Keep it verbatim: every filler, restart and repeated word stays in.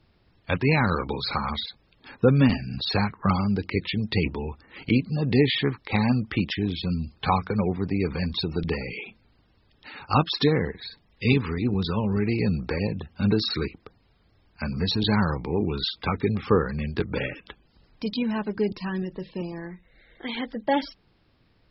At the Arable's house, the men sat round the kitchen table, eating a dish of canned peaches and talking over the events of the day. Upstairs, Avery was already in bed and asleep, and Missus Arable was tucking Fern into bed. Did you have a good time at the fair? I had the best